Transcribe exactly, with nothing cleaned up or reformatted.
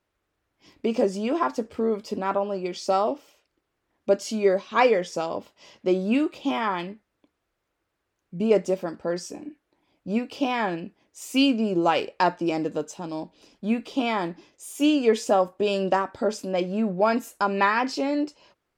Because you have to prove to not only yourself, but to your higher self that you can be a different person. You can see the light at the end of the tunnel. You can see yourself being that person that you once imagined